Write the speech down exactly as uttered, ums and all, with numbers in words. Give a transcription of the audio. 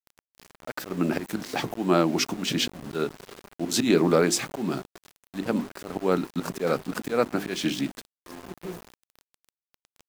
اكثر من هيكله الحكومه وشكون باش يشد وزير ولا رئيس حكومه، اللي هم اكثر هو الاختيارات، الاختيارات ما فيهاش جديد.